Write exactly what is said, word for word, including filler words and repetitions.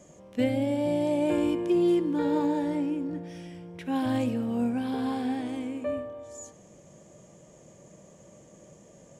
Baby mine, dry your eyes.